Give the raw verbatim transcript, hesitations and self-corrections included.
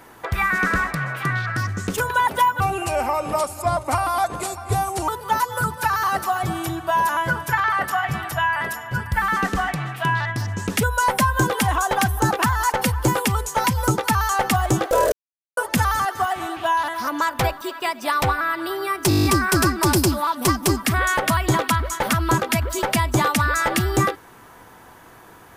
क्या जवानिया जियान सब भूखा गइल बा हमार देखी क्या जवानिया